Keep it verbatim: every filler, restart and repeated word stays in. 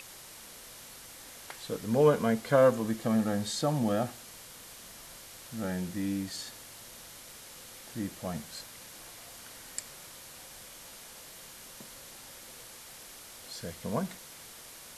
So at the moment my curve will be coming around somewhere around these three points. Second one.